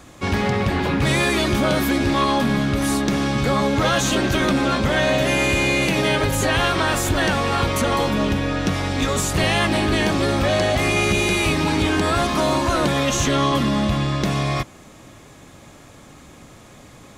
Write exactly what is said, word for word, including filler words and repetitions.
A million perfect moments go rushing through my brain. Every time I smell October, you're standing in the rain. When you look over your shoulder,